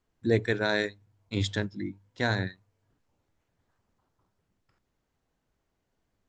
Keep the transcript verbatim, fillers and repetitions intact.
Play कर रहा है इंस्टेंटली, क्या है?